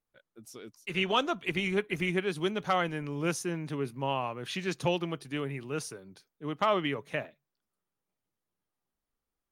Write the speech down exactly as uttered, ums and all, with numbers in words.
It's it's if he won the if he if he could just win the power and then listen to his mom, if she just told him what to do and he listened, it would probably be okay.